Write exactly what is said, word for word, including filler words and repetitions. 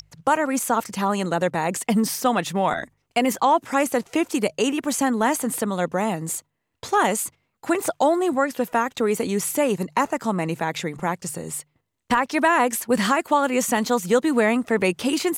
buttery soft Italian leather bags, and so much more. And is all priced at fifty to eighty percent less than similar brands. Plus, Quince only works with factories that use safe and ethical manufacturing practices. Pack your bags with high-quality essentials you'll be wearing for vacations